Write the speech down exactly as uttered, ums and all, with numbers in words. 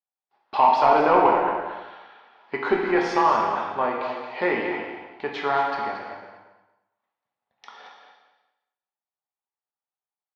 Pops out of nowhere. It could be a sign, like, hey, get your act together.